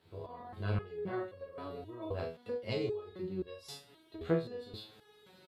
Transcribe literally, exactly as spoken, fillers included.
people are, not only in America but around the world, that if anyone could do this to prisoners